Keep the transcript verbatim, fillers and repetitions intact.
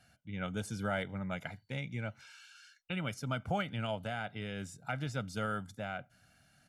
you know, this is right. When I'm like, I think, you know, anyway, so my point in all that is I've just observed that